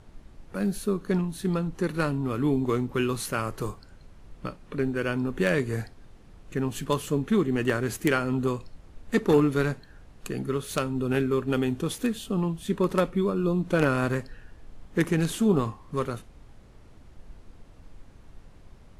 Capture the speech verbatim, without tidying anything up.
Penso che non si manterranno a lungo in quello stato, ma prenderanno pieghe, che non si possono più rimediare stirando, e polvere, che ingrossando nell'ornamento stesso non si potrà più allontanare, e che nessuno vorrà